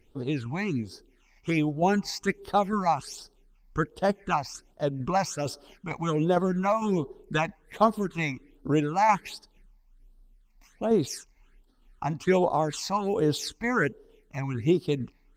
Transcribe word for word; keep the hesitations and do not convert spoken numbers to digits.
his wings. He wants to cover us, protect us, and bless us, but we'll never know that comforting, relaxed place until our soul is spirit, and when he can